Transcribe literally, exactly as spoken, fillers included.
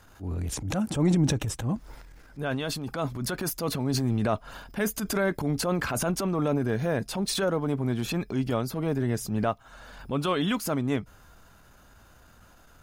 가겠습니다. 정의진 문자캐스터. 네, 안녕하십니까. 문자캐스터 정의진입니다. 패스트트랙 공천 가산점 논란에 대해 청취자 여러분이 보내주신 의견 소개해드리겠습니다. 먼저 일육삼이 님.